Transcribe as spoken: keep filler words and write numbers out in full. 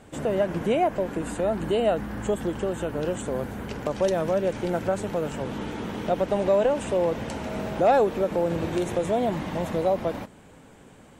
Что я, где я толкаю, все, где я, что случилось, я говорю, что вот попали в аварию, ты на красный подошел. Я потом говорил, что вот, давай у тебя кого-нибудь здесь позвоним, он сказал,